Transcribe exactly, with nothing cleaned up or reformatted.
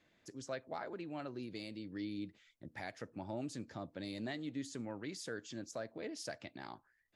It was like, why would he want to leave Andy Reid and Patrick Mahomes and company? And then you do some more research and it's like, wait a second now.